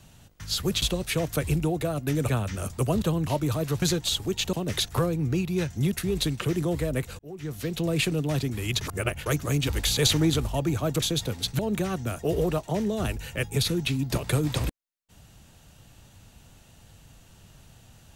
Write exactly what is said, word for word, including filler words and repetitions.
Switch-stop shop for indoor gardening and gardener. The one-ton hobby hydroponics, Switch-tonics, growing media, nutrients including organic, all your ventilation and lighting needs, and a great range of accessories and hobby hydro systems. Von Gardner, or order online at S O G dot co dot A U.